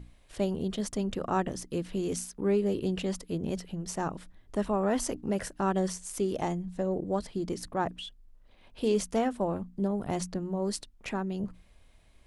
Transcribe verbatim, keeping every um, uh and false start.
thing interesting to others if he is really interested in it himself. The thoracic makes others see and feel what he describes. He is therefore known as the most charming.